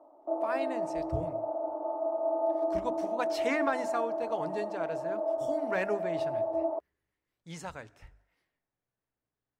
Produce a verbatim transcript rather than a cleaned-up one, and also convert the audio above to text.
파이낸스의 돈. 그리고 부부가 제일 많이 싸울 때가 언제인지 알아세요? 홈 레노베이션 할 때, 이사 갈 때.